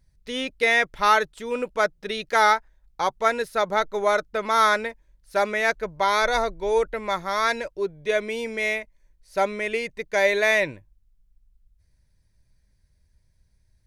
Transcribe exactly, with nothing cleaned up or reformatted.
व्यक्तिकेँ फॉर्च्यून पत्रिका अपन सभक वर्तमान समयक बारह गोट महान उद्यमीमे सम्मिलित कयलनि।